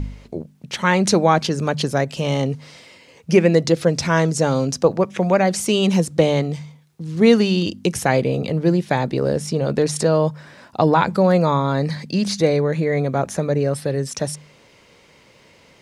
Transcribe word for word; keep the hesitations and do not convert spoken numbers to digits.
trying to watch as much as I can, given the different time zones. But what, from what I've seen has been really exciting and really fabulous. You know, there's still a lot going on. Each day we're hearing about somebody else that is testing.